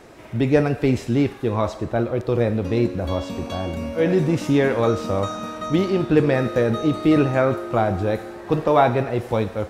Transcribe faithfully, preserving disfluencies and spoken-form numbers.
bigyan ng facelift yung hospital or to renovate the hospital. Early this year also, we implemented a PhilHealth project kung tawagin ay Point of